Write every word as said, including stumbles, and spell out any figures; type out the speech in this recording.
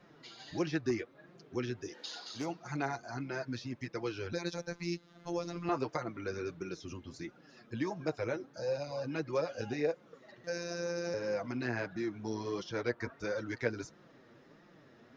والجديه والجديه. اليوم احنا عندنا ماشيين في توجه لا رجعه فيه، هو نناضل فعلا بالسجون التونسيه. اليوم مثلا آه الندوه هذه آه عملناها بمشاركه الوكاله